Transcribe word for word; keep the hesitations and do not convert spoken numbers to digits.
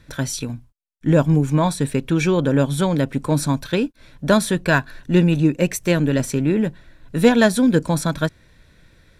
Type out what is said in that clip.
Leur mouvement se fait toujours de leur zone la plus concentrée, dans ce cas le milieu externe de la cellule, vers la zone de concentration.